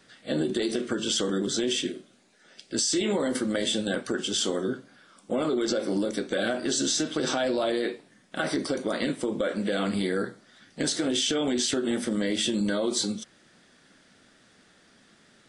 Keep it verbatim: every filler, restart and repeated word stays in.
and the date the purchase order was issued. To see more information in that purchase order, one of the ways I can look at that is to simply highlight it, and I can click my info button down here, and it's going to show me certain information, notes, and